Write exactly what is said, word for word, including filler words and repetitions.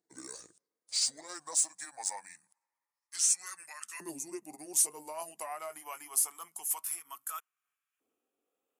गया है। सूरह नस्र के मज़ामीन। इस सूरह मुबारका में हुजूर पुरनूर सल्लल्लाहु तआला अलैहि वसल्लम को फतह मक्का